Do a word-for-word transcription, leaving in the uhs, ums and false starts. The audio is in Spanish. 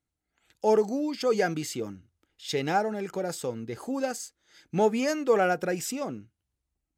Orgullo y ambición llenaron el corazón de Judas, moviéndolo a la traición.